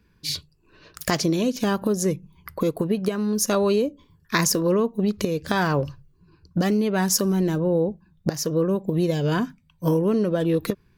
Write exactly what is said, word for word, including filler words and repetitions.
Kati naye kyakoze kwe kubijja mu nsawo ye asobole okubiteeka awo banne baasoma nabo basobole okubiraba olwo nno balyoke